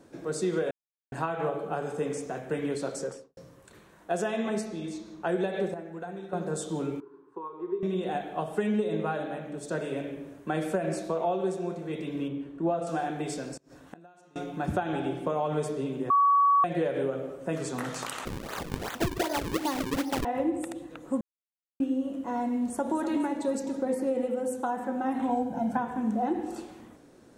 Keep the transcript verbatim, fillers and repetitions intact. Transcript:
Perseverance and hard work are the things that bring you success. As I end my speech, I would like to thank Buddha Nilkantha School for giving me a, a friendly environment to study in, my friends for always motivating me towards my ambitions, and lastly, my family for always being there. Thank you everyone. Thank you so much. Parents who me and supported my choice to pursue A levels far from my home and far from them.